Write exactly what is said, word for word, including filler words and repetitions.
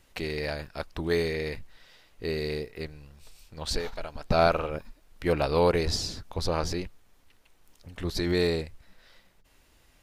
que a- actúe, eh, en, no sé, para matar violadores, cosas así. Inclusive,